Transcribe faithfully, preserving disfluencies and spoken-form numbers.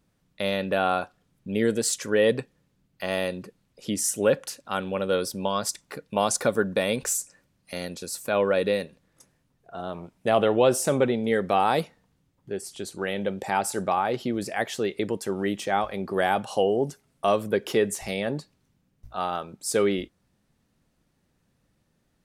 and uh, near the Strid, and he slipped on one of those moss moss covered banks and just fell right in. Um, now there was somebody nearby, this just random passerby. He was actually able to reach out and grab hold of the kid's hand. Um, so he